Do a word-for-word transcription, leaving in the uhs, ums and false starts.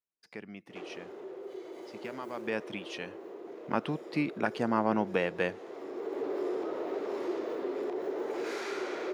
schermitrice. Si chiamava Beatrice, ma tutti la chiamavano Bebe.